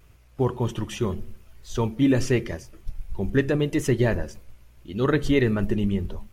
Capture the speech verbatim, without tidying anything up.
Por construcción, son pilas secas, completamente selladas y no requieren mantenimiento.